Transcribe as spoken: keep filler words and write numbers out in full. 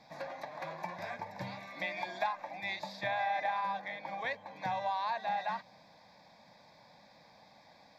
من لحن الشارع غنوتنا وعلى لحن